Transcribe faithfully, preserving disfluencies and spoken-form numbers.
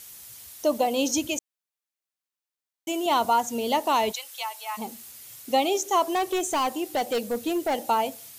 तो गणेश जी के दिन आवास मेला का आयोजन किया गया है। गणेश स्थापना के साथ ही प्रत्येक बुकिंग पर पाए